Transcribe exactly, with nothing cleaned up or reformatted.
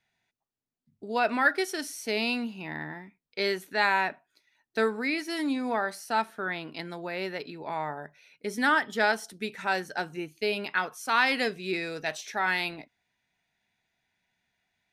What Marcus is saying here is that the reason you are suffering in the way that you are is not just because of the thing outside of you that's trying